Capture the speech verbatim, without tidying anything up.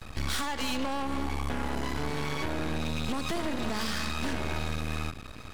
針も持てるんだ。